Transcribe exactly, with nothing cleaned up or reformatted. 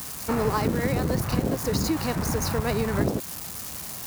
In the library on this campus, there's two campuses for my university.